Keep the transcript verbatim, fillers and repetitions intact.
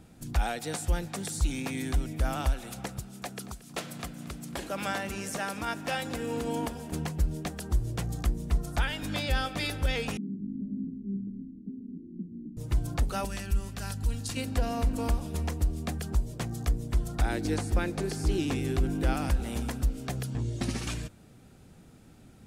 I just want to see you, darling. Tukamaliza makanyu. Find me, I'll be waiting. Tukaweluka kunchitoko. I just want to see you, darling.